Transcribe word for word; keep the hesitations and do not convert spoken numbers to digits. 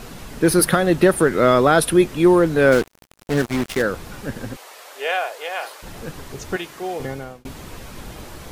This is kind of different. Uh, last week you were in the interview chair. yeah, yeah. It's pretty cool, man. Um,